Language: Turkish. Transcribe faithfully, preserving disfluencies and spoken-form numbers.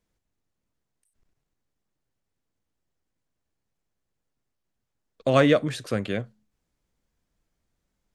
A'yı yapmıştık sanki ya.